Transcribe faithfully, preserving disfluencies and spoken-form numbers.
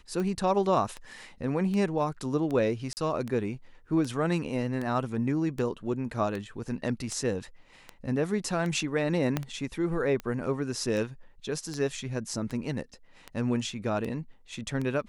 So he toddled off, and when he had walked a little way he saw a goody, who was running in and out of a newly built wooden cottage with an empty sieve, and every time she ran in she threw her apron over the sieve, just as if she had something in it, and when she got in she turned it up